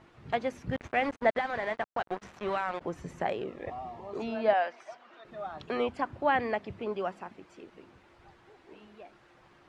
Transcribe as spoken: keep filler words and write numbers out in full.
are just good friends na Diamond anaenda kuwa bosi wangu sasa hivi. Yes. Nitakuwa na kipindi Wasafi T V.